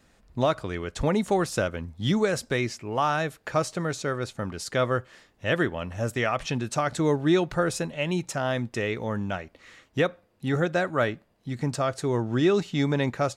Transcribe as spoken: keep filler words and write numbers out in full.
Luckily, with twenty-four seven U S-based live customer service from Discover, everyone has the option to talk to a real person anytime, day or night. Yep, you heard that right. You can talk to a real human in customer